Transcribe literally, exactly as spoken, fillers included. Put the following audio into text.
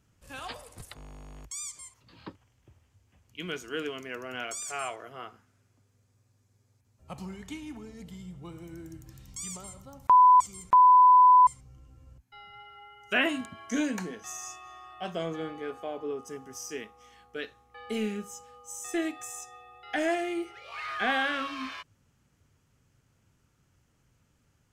Help? You must really want me to run out of power, huh? A boogie woogie woo, you motherfucking. Thank goodness! I thought I was gonna get fall below ten percent, but it's six A M